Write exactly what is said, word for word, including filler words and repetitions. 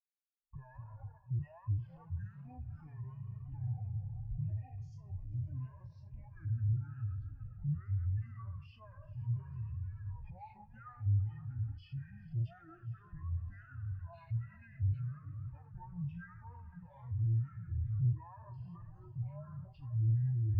अपन जीवन